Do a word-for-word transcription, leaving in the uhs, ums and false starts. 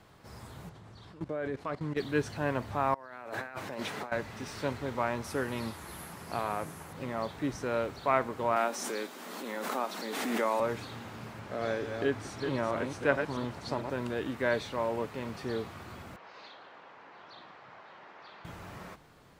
But if I can get this kind of power out of half inch pipe just simply by inserting uh, you know, a piece of fiberglass that, you know, cost me a few dollars, uh, yeah. it's, you know, it's definitely something that you guys should all look into.